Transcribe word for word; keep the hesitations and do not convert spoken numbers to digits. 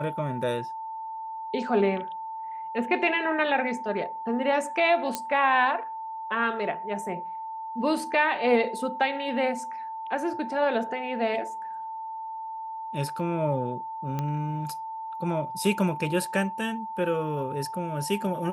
recomiendas? Híjole, es que tienen una larga historia. Tendrías que buscar. Ah, mira, ya sé. Busca eh, su Tiny Desk. ¿Has escuchado de los Tiny Desk? Es como un, como, sí, como que ellos cantan, pero es como, sí, como